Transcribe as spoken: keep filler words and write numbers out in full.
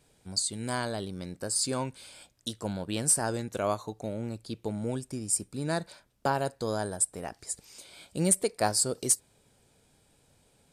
emocional, alimentación y, como bien saben, trabajo con un equipo multidisciplinar para todas las terapias. En este caso es